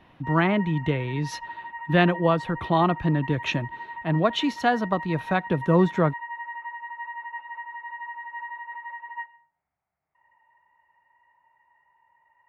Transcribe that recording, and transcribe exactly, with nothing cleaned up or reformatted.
brandy days than it was her Klonopin addiction. And what she says about the effect of those drugs.